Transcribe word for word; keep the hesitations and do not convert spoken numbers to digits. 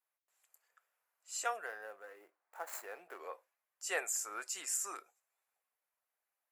乡人认为他贤德，建祠祭祀。